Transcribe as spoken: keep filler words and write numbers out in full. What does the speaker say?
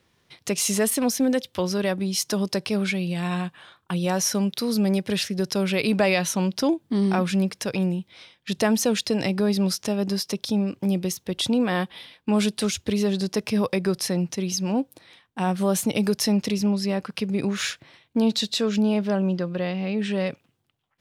Tak si zase musíme dať pozor, aby z toho takého, že ja a ja som tu, sme neprešli do toho, že iba ja som tu mm. a už nikto iný. Že tam sa už ten egoizmus stáva dosť takým nebezpečným a môže to už prísť až do takého egocentrizmu. A vlastne egocentrizmus je ako keby už niečo, čo už nie je veľmi dobré, hej, že